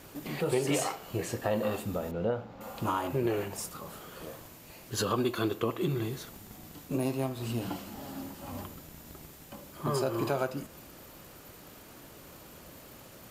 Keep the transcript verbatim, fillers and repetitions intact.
Das Wenn die, ist hier ist ja kein Elfenbein, oder? Nein, nee. Ist drauf. Okay. Wieso haben die keine Dot-Inlays? Nee, die haben sie hier. Konzertgitarre, die